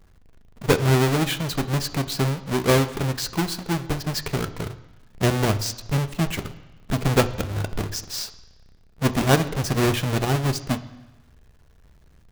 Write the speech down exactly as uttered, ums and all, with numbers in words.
that my relations with Miss Gibson were of an exclusively business character, and must, in future, be conducted on that basis, with the added consideration that I was the